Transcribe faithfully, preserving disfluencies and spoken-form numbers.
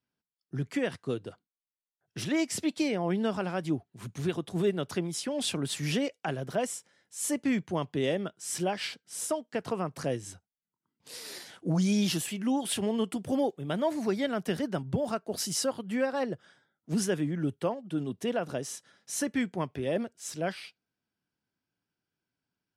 Le Q R code. Je l'ai expliqué en une heure à la radio. Vous pouvez retrouver notre émission sur le sujet à l'adresse cpu.pm slash 193. Oui, je suis lourd sur mon autopromo, mais maintenant vous voyez l'intérêt d'un bon raccourcisseur d'U R L. Vous avez eu le temps de noter l'adresse cpu.pm slash